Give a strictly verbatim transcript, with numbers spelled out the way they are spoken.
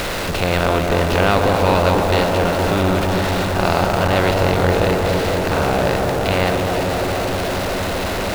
Okay, I would binge on alcohol, I would binge on food, uh, on everything really. Uh, and